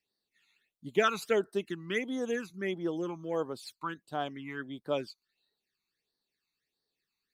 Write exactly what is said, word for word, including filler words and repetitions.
you got to start thinking maybe it is maybe a little more of a sprint time of year because